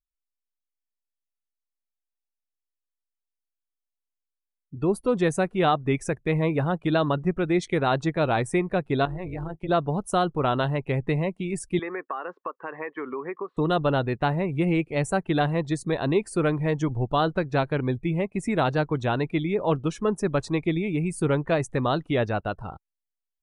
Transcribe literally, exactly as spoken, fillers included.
दोस्तों जैसा कि आप देख सकते हैं यहाँ किला मध्य प्रदेश के राज्य का रायसेन का किला है। यहाँ किला बहुत साल पुराना है। कहते हैं कि इस किले में पारस पत्थर है जो लोहे को सोना बना देता है। यह एक ऐसा किला है जिसमें अनेक सुरंग हैं जो भोपाल तक जाकर मिलती हैं। किसी राजा को जाने के लिए और दुश्मन से बचने के लिए यही सुरंग का इस्तेमाल किया जाता था।